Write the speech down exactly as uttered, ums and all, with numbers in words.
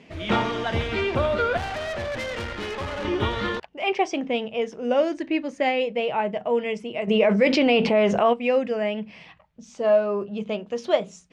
The interesting thing is loads of people say they are the owners, the, the originators of yodeling. So you think the Swiss.